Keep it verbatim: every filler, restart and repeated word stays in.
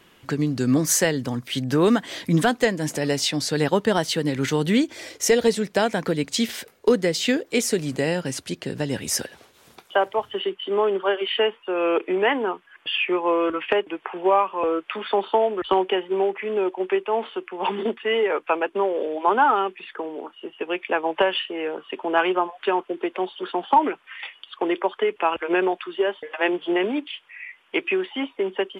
Commune de Moncel dans le Puy-de-Dôme. Une vingtaine d'installations solaires opérationnelles aujourd'hui. C'est le résultat d'un collectif audacieux et solidaire, explique Valérie Sol. Ça apporte effectivement une vraie richesse humaine sur le fait de pouvoir tous ensemble, sans quasiment aucune compétence, pouvoir monter. Enfin maintenant on en a, hein, puisqu'on c'est, c'est vrai que l'avantage c'est, c'est qu'on arrive à monter en compétence tous ensemble, puisqu'on est porté par le même enthousiasme, la même dynamique. Et puis aussi, c'est une satisfaction